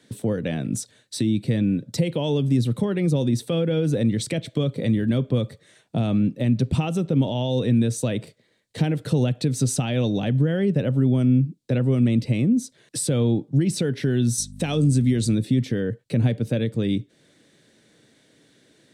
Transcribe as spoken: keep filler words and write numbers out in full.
before it ends. So you can take all of these recordings, all these photos, and your sketchbook and your notebook, um, and deposit them all in this like kind of collective societal library that everyone that everyone maintains. So researchers thousands of years in the future can hypothetically